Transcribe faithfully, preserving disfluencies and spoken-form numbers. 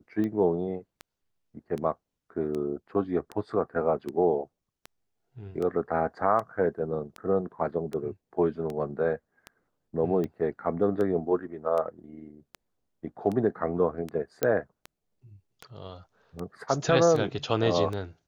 주인공이 이렇게 막 그 조직의 보스가 돼가지고 음. 이거를 다 장악해야 되는 그런 과정들을 음. 보여주는 건데 너무 음. 이렇게 감정적인 몰입이나 이, 이 고민의 강도가 굉장히 세. 어, 스트레스가 이렇게 전해지는. 어,